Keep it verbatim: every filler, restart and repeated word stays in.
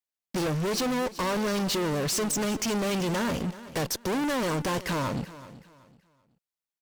The original online jeweler since nineteen ninety-nine. That's Blue Nile dot com.